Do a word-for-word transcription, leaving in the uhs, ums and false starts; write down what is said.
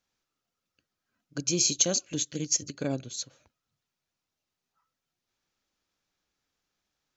где сейчас плюс тридцать градусов